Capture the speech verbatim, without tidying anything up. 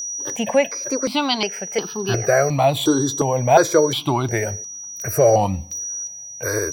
De kunne, ikke, de kunne simpelthen ikke få det til at fungere. Men der er jo en meget sød historie, en meget sjov historie der. For øh,